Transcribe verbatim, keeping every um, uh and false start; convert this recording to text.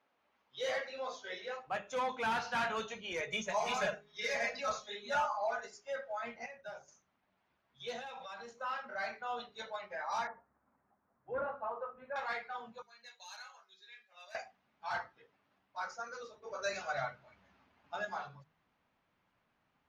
ये है team Australia. बच्चों क्लास स्टार्ट हो चुकी है। जी सर। जी सर। ये है जी ऑस्ट्रेलिया और इसके पॉइंट है दस। ये है अफगानिस्तान, राइट नाउ इनके पॉइंट है आठ। वो रहा साउथ अफ्रीका, राइट नाउ उनके पॉइंट है बारह और न्यूजीलैंड खड़ा हुआ है आठ पे। पाकिस्तान का तो सबको पता है कि हमारे आठ पॉइंट है, हमें मालूम है।